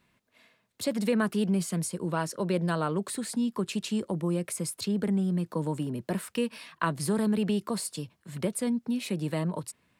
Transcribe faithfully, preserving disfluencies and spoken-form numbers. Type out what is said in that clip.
Před dvěma týdny jsem si u vás objednala luxusní kočičí obojek se stříbrnými kovovými prvky a vzorem rybí kosti v decentně šedivém octu.